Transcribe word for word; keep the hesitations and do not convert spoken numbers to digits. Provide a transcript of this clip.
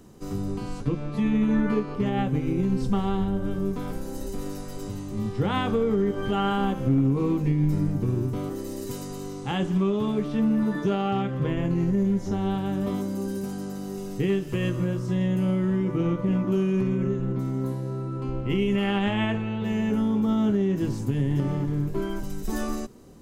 Spoke to the cabbie and smiled. The driver replied, "Who knew?" As he motioned the dark man inside. His business in Aruba concluded. He now had a little money to spend.